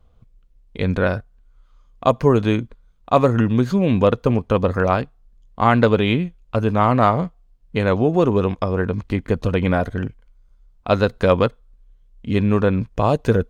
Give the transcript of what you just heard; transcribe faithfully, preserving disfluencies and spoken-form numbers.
என்றார். அப்பொழுது அவர்கள் மிகவும் வருத்தமுற்றவர்களாய், ஆண்டவரே, அது நானா என ஒவ்வொருவரும் அவரிடம் கேட்கத் தொடங்கினார்கள். அதற்கு அவர், என்னுடன் பாத்திரத்தை